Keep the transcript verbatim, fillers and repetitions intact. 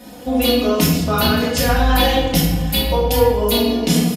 Moving on, spotted time. Oh, oh, oh.